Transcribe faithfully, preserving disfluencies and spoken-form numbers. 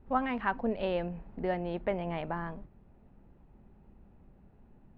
ว่าไงคะคุณเอมเดือนนี้เป็นยังไงบ้าง